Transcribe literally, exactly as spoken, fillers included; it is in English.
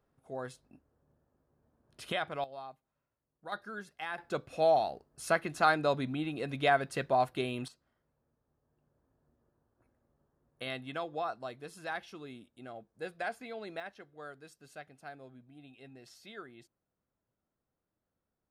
Of course, to cap it all off, Rutgers at DePaul. Second time they'll be meeting in the Gavitt tip-off games. And you know what? Like, this is actually, you know, this, that's the only matchup where this is the second time they'll be meeting in this series.